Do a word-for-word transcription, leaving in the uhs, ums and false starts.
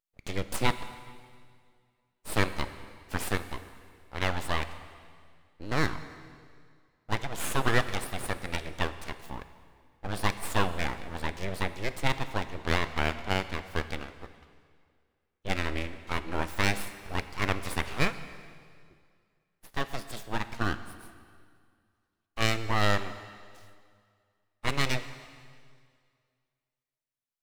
do you tip something for something? And I was like, no. Like, it was so obviously something that you don't tip for. It was like so weird. It was like, he was like, do you tip if like your black backpack or freaking, you know what I mean, like North Face? Like, and I'm just like, huh? Stuff is just what it costs. And, um, and then it,